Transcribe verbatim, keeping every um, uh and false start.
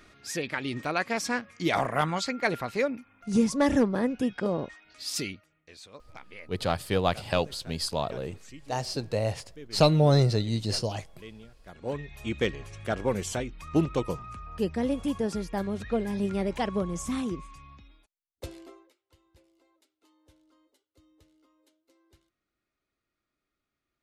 Se calienta la casa y ahorramos en calefacción. Y es más romántico. Sí, eso también. Which I feel like helps me slightly. That's the best. Some mornings are you just like... Carbón y pellets. carbonesite punto com. Qué calentitos estamos con la leña de Carbonesite.